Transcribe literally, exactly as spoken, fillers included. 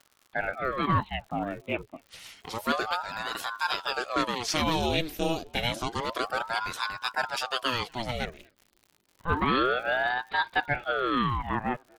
Tiempo, el tiempo. Sábado elfo, tenés un otro cuerpo necesario. Tu cuerpo se te queda después de dormir.